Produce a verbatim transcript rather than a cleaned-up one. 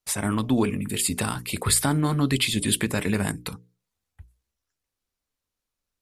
Saranno due le università che quest'anno hanno deciso di ospitare l'evento.